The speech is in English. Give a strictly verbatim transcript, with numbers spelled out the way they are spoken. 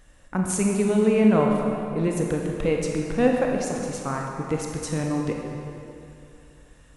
And singularly enough, Elizabeth appeared to be perfectly satisfied with this paternal dip.